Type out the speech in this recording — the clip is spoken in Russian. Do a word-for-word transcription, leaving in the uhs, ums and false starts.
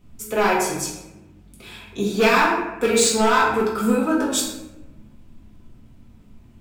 тратить. И я пришла вот к выводу, что